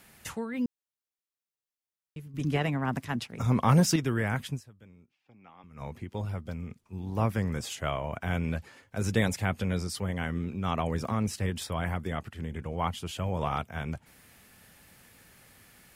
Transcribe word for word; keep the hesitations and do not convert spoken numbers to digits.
touring you've been getting around the country? Um, honestly, the reactions have been phenomenal. People have been loving this show. And as a dance captain, as a swing, I'm not always on stage, so I have the opportunity to watch the show a lot. And